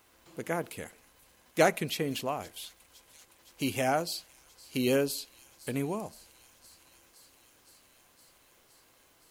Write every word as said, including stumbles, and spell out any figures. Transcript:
but God can. God can change lives. He has, He is, and He will.